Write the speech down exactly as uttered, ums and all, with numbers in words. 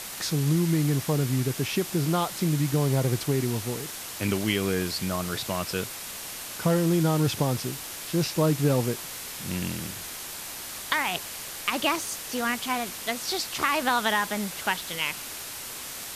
looming in front of you that the ship does not seem to be going out of its way to avoid. And the wheel is non-responsive? Currently non-responsive, just like Velvet. Mm. All right, I guess, do you want to try to, let's just try Velvet up and question her.